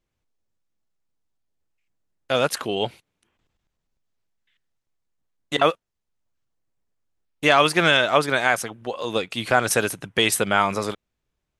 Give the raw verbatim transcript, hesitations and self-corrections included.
Oh, that's cool. Yeah, yeah. I was gonna, I was gonna ask, like, what, like you kind of said it's at the base of the mountains. I was gonna